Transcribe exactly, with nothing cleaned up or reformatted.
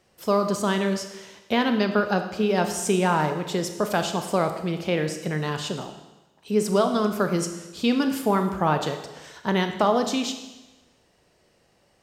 Floral Designers, and a member of P F C I, which is Professional Floral Communicators International. He is well known for his Human Form Project, an anthology